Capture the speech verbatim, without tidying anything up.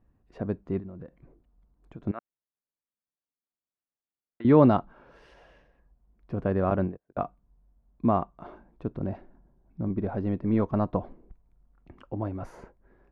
喋っているので、ちょっとなような状態ではあるんですが、まあちょっとねのんびり始めてみようかなと思います。